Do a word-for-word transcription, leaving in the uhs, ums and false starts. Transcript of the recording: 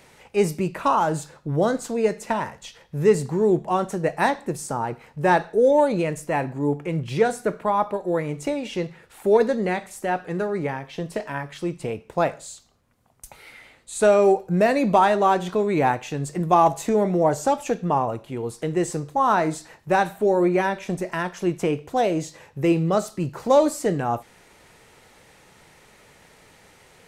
is because once we attach this group onto the active side, that orients that group in just the proper orientation for the next step in the reaction to actually take place. So many biological reactions involve two or more substrate molecules, and this implies that for a reaction to actually take place, they must be close enough